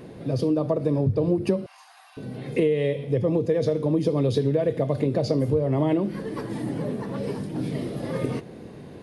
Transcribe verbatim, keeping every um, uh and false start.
La segunda parte me gustó mucho. Eh, después me gustaría saber cómo hizo con los celulares, capaz que en casa me puede dar una mano.